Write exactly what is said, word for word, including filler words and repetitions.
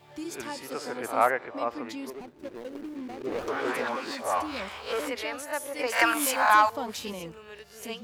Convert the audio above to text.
These types of services may produce esse lembra da biblioteca municipal functioning.